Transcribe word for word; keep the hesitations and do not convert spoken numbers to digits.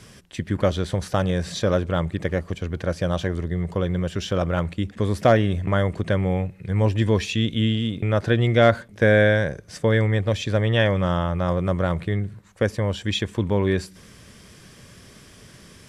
ci piłkarze są w stanie strzelać bramki, tak jak chociażby teraz Janaszek w drugim kolejnym meczu strzela bramki. Pozostali mają ku temu możliwości i na treningach te swoje umiejętności zamieniają na, na, na bramki. Kwestią oczywiście w futbolu jest